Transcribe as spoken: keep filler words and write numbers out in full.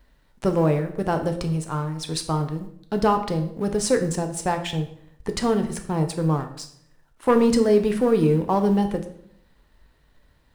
The lawyer, without lifting his eyes, responded, adopting, with a certain satisfaction, the tone of his client's remarks, "For me to lay before you all the methods